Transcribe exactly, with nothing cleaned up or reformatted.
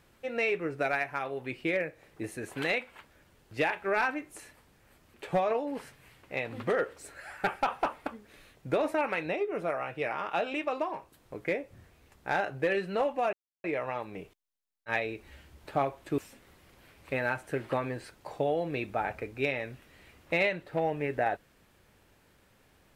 The neighbors that I have over here is a snake, jackrabbits, turtles, and birds. Those are my neighbors around here. I, I live alone, okay? Uh, there is nobody around me. I talked to, and Aster Gomez called me back again and told me that